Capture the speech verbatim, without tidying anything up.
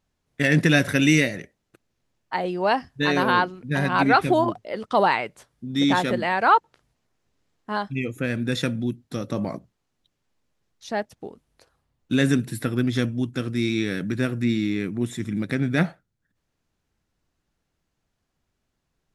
يعني انت اللي هتخليه يعني؟ ايوه، ده انا هعر- ده هتجيبي هعرفه شابوت؟ القواعد دي بتاعه شاب. الاعراب. ها. ايوه فاهم، ده شابوت طبعا. شات بوت. لازم تستخدمي شابوت، تاخدي بتاخدي بصي في المكان ده.